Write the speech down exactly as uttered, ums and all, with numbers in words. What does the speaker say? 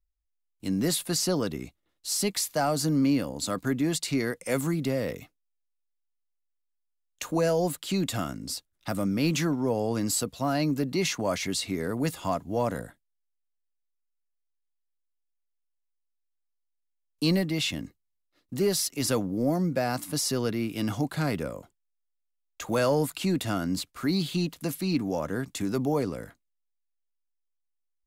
In this facility, six thousand meals are produced here every day. Twelve Q-tons have a major role in supplying the dishwashers here with hot water. In addition, this is a warm bath facility in Hokkaido. Twelve Q-tons preheat the feed water to the boiler.